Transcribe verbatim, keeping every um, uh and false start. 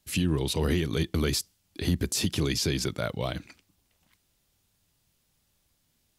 few rules, or he at, le- at least he particularly sees it that way.